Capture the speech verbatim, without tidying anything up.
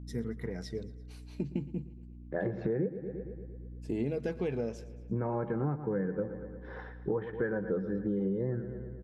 Hice recreación. ¿Ah, ¿En serio? Sí, ¿no te acuerdas? No, yo no me acuerdo. Uy, pero entonces bien.